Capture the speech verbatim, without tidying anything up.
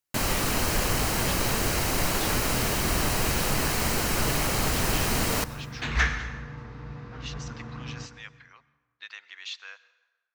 İşte statik projesini yapıyor. Dediğim gibi işte